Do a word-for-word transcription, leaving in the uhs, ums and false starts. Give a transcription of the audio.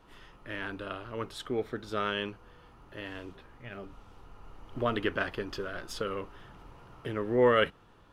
and uh, I went to school for design, and you know, wanted to get back into that. So in Aurora,